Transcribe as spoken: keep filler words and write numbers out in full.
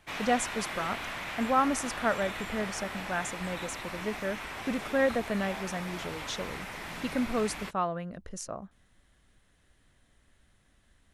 The desk was brought, and while Missus Cartwright prepared a second glass of negus for the vicar, who declared that the night was unusually chilly, he composed the following epistle.